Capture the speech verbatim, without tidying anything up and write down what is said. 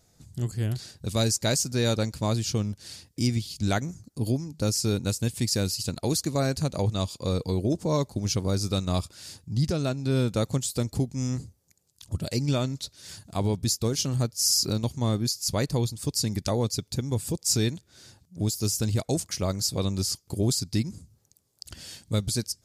Okay. Weil es geisterte ja dann quasi schon ewig lang rum, dass, dass Netflix ja sich dann ausgeweitet hat, auch nach äh, Europa, komischerweise dann nach Niederlande, da konntest du dann gucken, oder England, aber bis Deutschland hat es äh, nochmal bis zweitausendvierzehn gedauert, September vierzehn, wo es das dann hier aufgeschlagen ist, war dann das große Ding. Weil bis jetzt